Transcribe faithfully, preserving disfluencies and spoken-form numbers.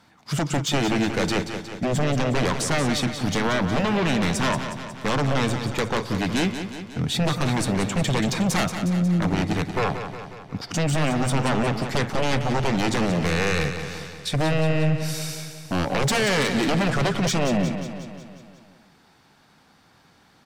후속 조치에 이르기까지 윤석열 정부 역사의식 부재와 무능으로 인해서 여러 분야에서 국격과 국익이 심각하게 훼손된 총체적인 참사라고 얘기를 했고, 국정조사연구소가 오늘 국회에 본회의에 보고될 예정인데, 지금 어, 어제 일본 교대통신